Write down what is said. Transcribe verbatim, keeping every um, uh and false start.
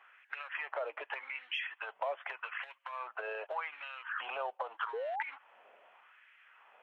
de la fiecare câte mingi de basket, de fotbal, de oină, fileu pentru timp.